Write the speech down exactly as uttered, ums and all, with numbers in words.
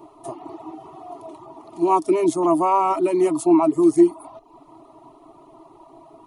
مواطنين شرفاء لن يقفوا مع الحوثي